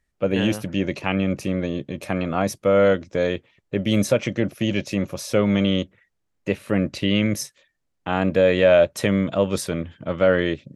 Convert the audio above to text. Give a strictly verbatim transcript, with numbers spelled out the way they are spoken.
but they yeah. used to be the Canyon team, the, the Canyon Iceberg. They they've been such a good feeder team for so many different teams. And uh, yeah, Tim Elverson, a very